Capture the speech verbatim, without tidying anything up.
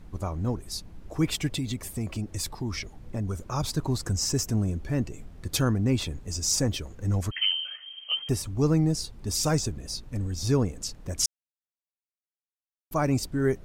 without notice. Quick strategic thinking is crucial, and with obstacles consistently impending, determination is essential in overcoming this willingness, decisiveness, and resilience that fighting spirit